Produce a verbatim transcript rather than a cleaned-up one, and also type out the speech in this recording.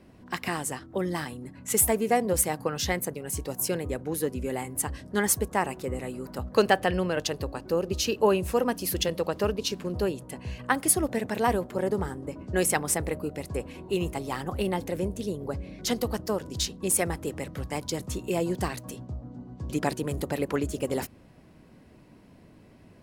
A casa, online, se stai vivendo o sei a conoscenza di una situazione di abuso o di violenza, non aspettare a chiedere aiuto. Contatta il numero centoquattordici o informati su centoquattordici punto it, anche solo per parlare o porre domande. Noi siamo sempre qui per te, in italiano e in altre venti lingue. centoquattordici, insieme a te per proteggerti e aiutarti. Dipartimento per le politiche della